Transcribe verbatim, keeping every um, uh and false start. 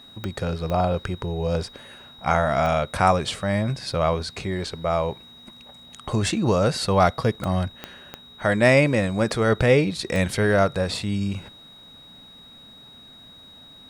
because a lot of people was our uh, college friends. So I was curious about who she was. So I clicked on her name and went to her page and figured out that she